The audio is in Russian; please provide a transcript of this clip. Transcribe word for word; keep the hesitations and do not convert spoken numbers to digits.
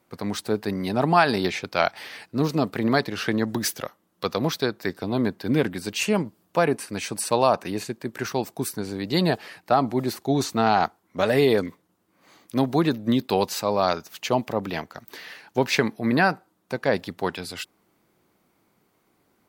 потому что это ненормально, я считаю. Нужно принимать решения быстро, потому что это экономит энергию. Зачем париться насчет салата? Если ты пришел в вкусное заведение, там будет вкусно. Блин! Ну, будет не тот салат. В чем проблемка? В общем, у меня такая гипотеза, что